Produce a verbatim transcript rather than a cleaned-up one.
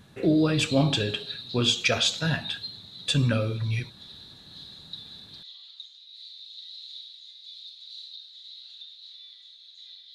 always wanted was just that, to know new.